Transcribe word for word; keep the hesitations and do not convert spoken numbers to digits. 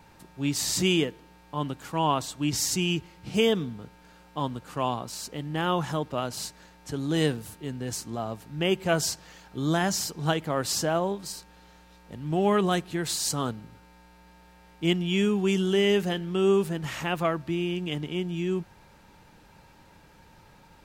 We see it on the cross. We see Him on the cross. And now help us to live in this love. Make us less like ourselves and more like your Son. In you we live and move and have our being, and in you